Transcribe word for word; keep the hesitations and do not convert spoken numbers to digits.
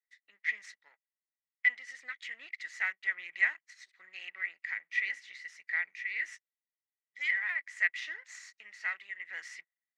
in principle. And this is not unique to Saudi Arabia, for neighboring countries, G C C countries. There are exceptions in Saudi university